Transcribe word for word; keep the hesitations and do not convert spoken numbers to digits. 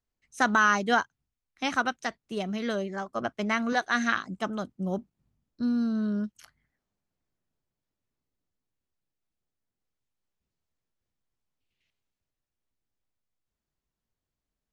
สบายด้วยให้เขาแบบจัดเตรียมให้เลยเราก็แบบไปนั่งเลือกอาหารกำหนดงบอืม